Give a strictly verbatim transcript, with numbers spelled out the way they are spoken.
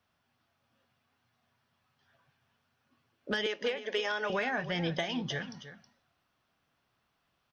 But he appeared to be unaware of any danger.